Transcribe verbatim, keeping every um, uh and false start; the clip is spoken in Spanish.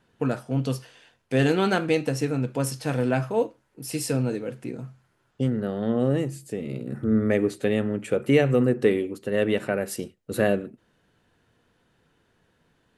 juntos, pero en un ambiente así donde puedes echar relajo, sí suena divertido. Y no, este, me gustaría mucho. ¿A ti a dónde te gustaría viajar así? O sea,